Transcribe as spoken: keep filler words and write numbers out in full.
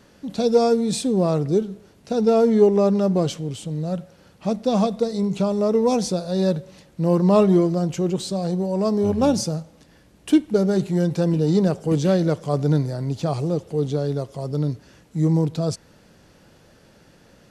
Tedavisi vardır. Tedavi yollarına başvursunlar. Hatta hatta imkanları varsa, eğer normal yoldan çocuk sahibi olamıyorlarsa, hı hı. tüp bebek yöntemiyle, yine koca ile kadının, yani nikahlı koca ile kadının yumurtası